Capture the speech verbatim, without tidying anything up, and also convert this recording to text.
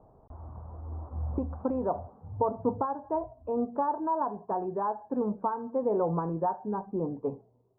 Sigfrido, por su parte, encarna la vitalidad triunfante de la humanidad naciente.